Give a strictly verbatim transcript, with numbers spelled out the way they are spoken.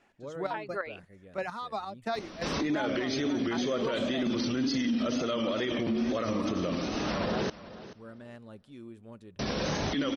Well, I agree. But, but Hava, I'll tell you. Ina gaishe ku gaisuwa ta addinin musulunci. Assalamu alaikum wa rahmatullah. Where a man like you is wanted. Ina